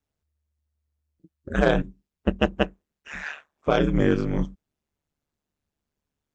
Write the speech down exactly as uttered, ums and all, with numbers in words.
É, faz mesmo.